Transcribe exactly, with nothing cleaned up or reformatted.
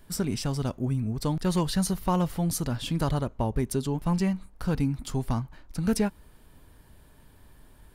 故事里消失的无影无踪。教授像是发了疯似的寻找他的宝贝蜘蛛。房间、客厅、厨房，整个家